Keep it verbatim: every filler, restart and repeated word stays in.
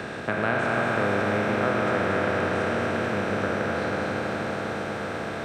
And last Monday, maybe arbitrary between the brothers.